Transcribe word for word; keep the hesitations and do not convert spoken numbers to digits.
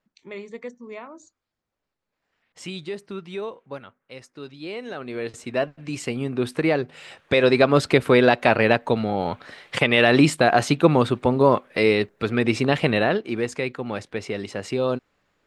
¿Me dijiste que estudiabas? Sí, yo estudio, bueno, estudié en la Universidad Diseño Industrial, pero digamos que fue la carrera como generalista, así como supongo, eh, pues medicina general, y ves que hay como especialización.